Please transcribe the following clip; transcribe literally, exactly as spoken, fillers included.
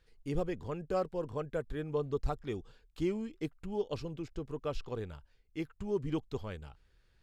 এভাবে ঘণ্টার পর ঘণ্টা ট্রেন বন্ধ থাকলেও কেউই একটুও অসন্তুষ্ট প্রকাশ করে না, একটুও বিরক্ত হয় না